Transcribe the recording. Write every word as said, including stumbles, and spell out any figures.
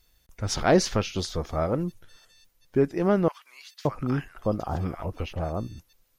Das Reißverschlussverfahren wird immer noch nicht von allen Autofahrern